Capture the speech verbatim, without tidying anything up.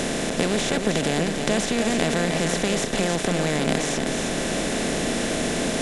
It was Shepard again, dustier than ever, his face pale from weariness.